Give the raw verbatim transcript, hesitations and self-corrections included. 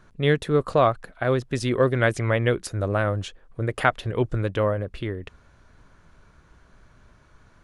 Near two o'clock, I was busy organizing my notes in the lounge when the captain opened the door and appeared.